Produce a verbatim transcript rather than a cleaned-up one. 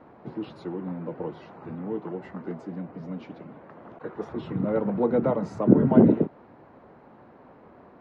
услышать сегодня на допросе. Для него это, в общем-то, инцидент незначительный. Как вы слышали, наверное, благодарность самой Марии.